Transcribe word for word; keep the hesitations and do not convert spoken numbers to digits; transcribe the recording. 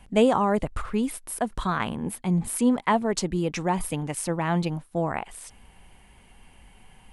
They are the priests of pines and seem ever to be addressing the surrounding forest.